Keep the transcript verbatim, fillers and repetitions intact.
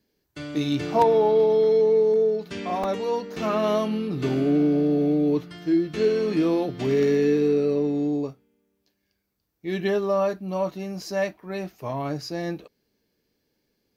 Behold, I will come, Lord, to do your will. You delight not in sacrifice, and